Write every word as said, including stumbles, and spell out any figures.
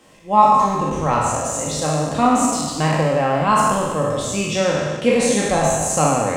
walk through the process. If someone comes to Temecula Valley Hospital for a procedure, give us your best summary.